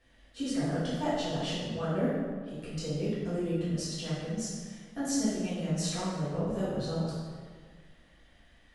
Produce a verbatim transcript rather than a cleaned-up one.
She's gone out to fetch it, I shouldn't wonder," he continued, alluding to Missus Jenkins, and sniffing again strongly, but without result.